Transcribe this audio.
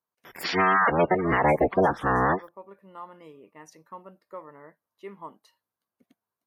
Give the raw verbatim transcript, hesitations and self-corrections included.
ค่ะมีปัญหาอะไรเกิดขึ้นเหรอคะ Republican nominee against incumbent Governor Jim Hunt